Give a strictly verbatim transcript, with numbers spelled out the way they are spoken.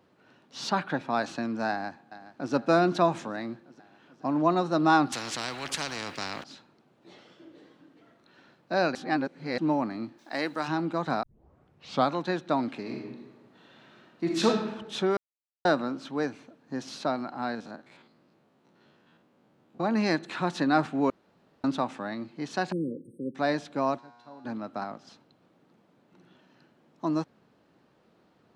Sacrifice him there as a burnt offering on one of the mountains I will tell you about. Early and this morning, Abraham got up, saddled his donkey. He took two servants with his son Isaac. When he had cut enough wood for the burnt offering, he set out for the place God had told him about. On the